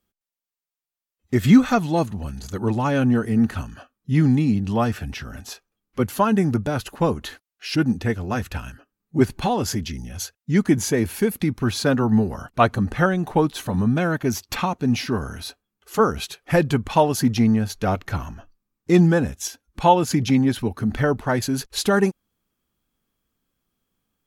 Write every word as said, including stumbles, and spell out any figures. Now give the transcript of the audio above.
If you have loved ones that rely on your income, you need life insurance. But finding the best quote shouldn't take a lifetime. With Policy Genius, you could save fifty percent or more by comparing quotes from America's top insurers. First, head to policy genius dot com. In minutes, Policy Genius will compare prices starting